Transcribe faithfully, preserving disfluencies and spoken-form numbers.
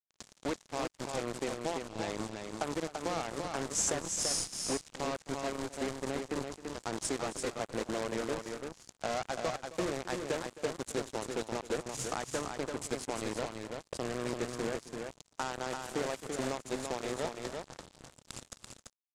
which part contains the important name. I'm going to try and sense which part contains the information and see if I see if I can ignore any others. Uh, I've got a feeling I don't think it's this one, so it's not this. I don't think it's this one either, so I'm going to leave it to it. And I feel like it's not this one either.